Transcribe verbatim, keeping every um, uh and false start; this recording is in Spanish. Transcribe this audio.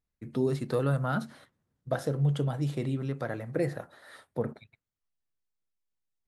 actitudes y todo lo demás, va a ser mucho más digerible para la empresa. Porque